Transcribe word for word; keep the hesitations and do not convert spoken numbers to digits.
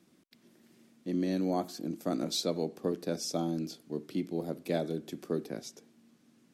A man walks in front of several protest signs where people have gathered to protest.